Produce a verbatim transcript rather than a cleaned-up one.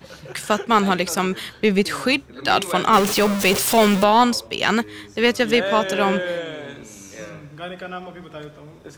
För att man har liksom blivit skyddad från allt jobbigt från barnsben. Det vet jag vi pratade om.